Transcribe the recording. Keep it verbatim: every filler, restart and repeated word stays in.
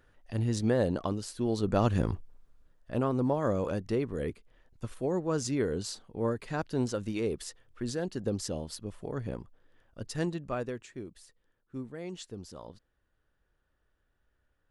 and his men on the stools about him. And on the morrow at daybreak, the four wazirs, or captains of the apes, presented themselves before him, attended by their troops, who ranged themselves